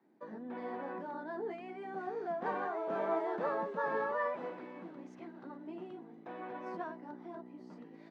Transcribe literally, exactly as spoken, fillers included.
I'm never gonna leave you alone. On my way, always count on me. When you struck, I'll help you see.